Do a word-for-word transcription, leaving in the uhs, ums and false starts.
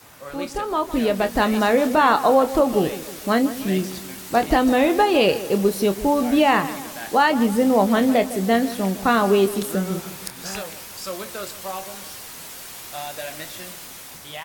Utamaku ye Batamariba owo Togo one fuse. Batamariba ye ebusuku bia wa gizin wo hwanda dance from kwa we sisi. So so with those problems uh, that I mentioned